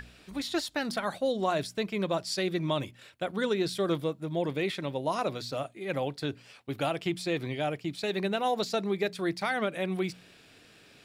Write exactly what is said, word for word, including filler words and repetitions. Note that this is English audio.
We just spend our whole lives thinking about saving money. That really is sort of a, the motivation of a lot of us, uh, you know, to we've got to keep saving, you got to keep saving. And then all of a sudden we get to retirement and we